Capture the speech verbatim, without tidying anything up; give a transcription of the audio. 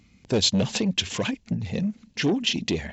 There's nothing to frighten him, Georgie dear.